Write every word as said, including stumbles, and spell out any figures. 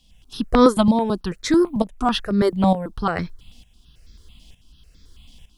He paused a moment or two, but Proshka made no reply.